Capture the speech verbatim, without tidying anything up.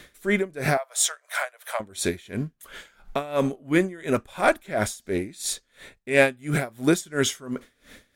freedom to have a certain kind of conversation. Um, when you're in a podcast space and you have listeners from